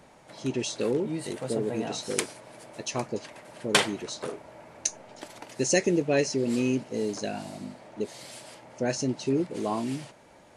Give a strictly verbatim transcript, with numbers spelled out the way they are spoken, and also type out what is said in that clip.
Heater stove. Use it for something heater else. Stove. A chocolate portable heater stove. The second device you will need is um, the fluorescent tube, a long